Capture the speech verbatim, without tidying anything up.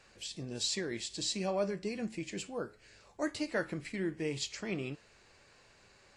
in this series to see how other datum features work, or take our computer-based training